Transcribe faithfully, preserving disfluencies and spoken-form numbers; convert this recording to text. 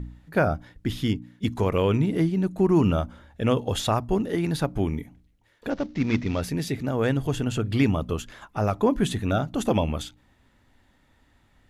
Π.χ. η κορώνη έγινε κουρούνα, ενώ ο σάπον έγινε σαπούνι. Κάτω από τη μύτη μας είναι συχνά ο ένοχος ενός εγκλήματος, αλλά ακόμα πιο συχνά το στόμα μας.